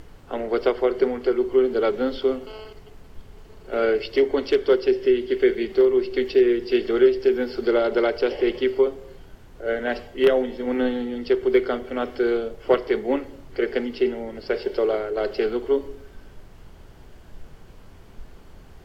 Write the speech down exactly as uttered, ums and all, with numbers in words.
Am învățat foarte multe lucruri de la dânsul. Știu conceptul acestei echipe, viitorul, știu ce ce își dorește dânsul de la, de la această echipă. Ei au un, un început de campionat foarte bun. Cred că nici ei nu, nu se așteptau la, la acest lucru.